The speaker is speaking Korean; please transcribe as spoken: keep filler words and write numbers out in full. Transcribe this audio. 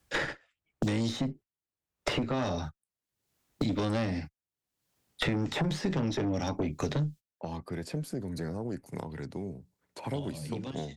맨시티가 이번에 지금 챔스 경쟁을 하고 있거든? 아, 그래. 챔스 경쟁을 하고 있구나. 그래도 잘하고 어, 있어. 이번, 어.